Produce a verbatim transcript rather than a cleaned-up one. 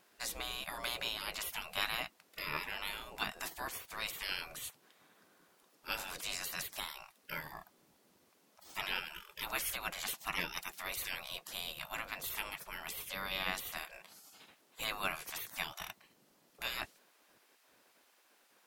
It's me, or maybe I just don't get it. I don't know, but the first three songs of Jesus Is King are phenomenal. I wish they would have just put out like a three-song E P. It would have been so much more mysterious, and it would have just killed it. But